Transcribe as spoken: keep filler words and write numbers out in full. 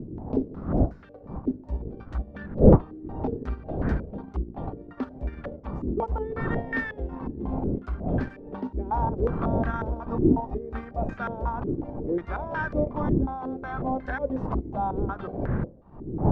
Cuidado, cuidado, é motel disfarçado.